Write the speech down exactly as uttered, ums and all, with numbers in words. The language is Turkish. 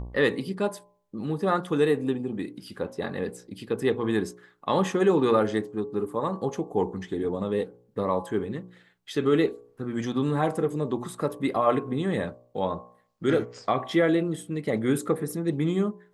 Evet, iki kat muhtemelen tolere edilebilir bir iki kat yani, evet iki katı yapabiliriz. Ama şöyle oluyorlar jet pilotları falan, o çok korkunç geliyor bana ve daraltıyor beni. İşte böyle tabii vücudunun her tarafına dokuz kat bir ağırlık biniyor ya o an. Böyle Evet. akciğerlerinin üstündeki yani göğüs kafesine de biniyor.